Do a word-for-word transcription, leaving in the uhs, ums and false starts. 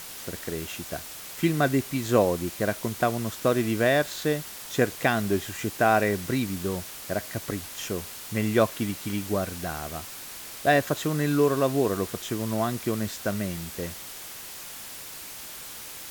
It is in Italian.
per crescita, film ad episodi che raccontavano storie diverse cercando di suscitare brivido e raccapriccio negli occhi di chi li guardava. Eh, facevano il loro lavoro, lo facevano anche onestamente.